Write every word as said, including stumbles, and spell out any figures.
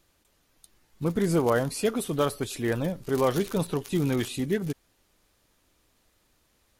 Мы призываем все государства-члены приложить конструктивные усилия к достижению